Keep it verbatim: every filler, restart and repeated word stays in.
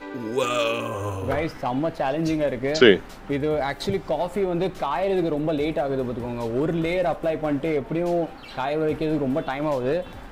Guys செம்ம சேலஞ்சிங்கா இருக்கு. இது ஆக்சுவலி காஃபி வந்து காயறதுக்கு ரொம்ப லேட் ஆகுது பாத்துக்கோங்க. ஒரு லேயர் அப்ளை பண்ணிட்டு எப்படியும் காய வைக்கிறதுக்கு ரொம்ப டைம் ஆகுது.